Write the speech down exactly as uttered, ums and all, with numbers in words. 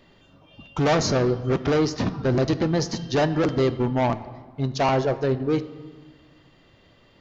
Clausel replaced the Legitimist General de Beaumont in charge of the invasion.